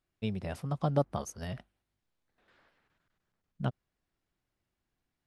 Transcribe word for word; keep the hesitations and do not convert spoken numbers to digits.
いいみたいな、そんな感じだったんですね。な、